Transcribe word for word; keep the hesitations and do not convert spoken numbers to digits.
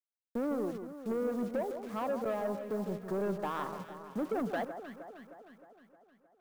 Dude, we don't categorize things as good or bad. We can break